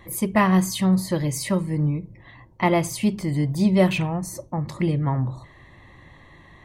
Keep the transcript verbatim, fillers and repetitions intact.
séparation serait survenue à la suite de divergences entre les membres.